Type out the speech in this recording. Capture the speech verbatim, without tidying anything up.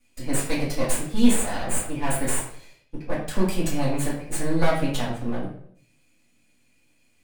to his fingertips. And he says, he has this, when talking to him, he's a, he's a lovely gentleman.